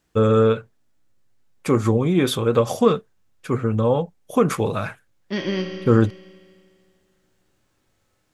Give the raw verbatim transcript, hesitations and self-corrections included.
呃，就容易所谓的混，就是能混出来。嗯嗯。就是